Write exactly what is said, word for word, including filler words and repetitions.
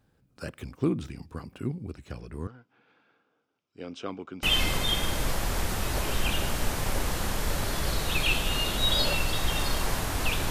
That concludes the impromptu with the Calidore. The ensemble consists...